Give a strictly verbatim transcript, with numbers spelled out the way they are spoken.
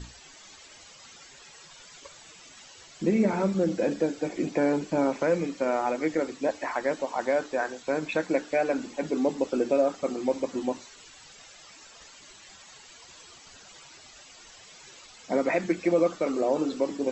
ليه يا عم؟ انت انت انت انت, انت فاهم؟ انت على فكره بتنقي حاجات وحاجات، يعني فاهم شكلك فعلا بتحب المطبخ الايطالي اكتر من المطبخ المصري. انا بحب الكبد اكتر من العوانس برضه.